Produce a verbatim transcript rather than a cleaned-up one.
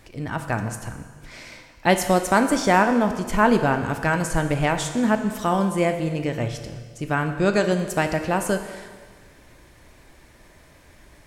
in Afghanistan. Als vor zwanzig Jahren noch die Taliban Afghanistan beherrschten, hatten Frauen sehr wenige Rechte. Sie waren Bürgerinnen zweiter Klasse